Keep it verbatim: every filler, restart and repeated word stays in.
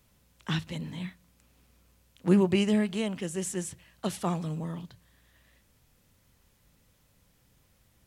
I've been there. We will be there again because this is a fallen world.